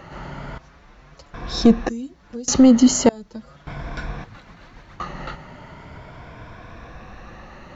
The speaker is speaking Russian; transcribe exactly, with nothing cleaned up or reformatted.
хиты восьмидесятых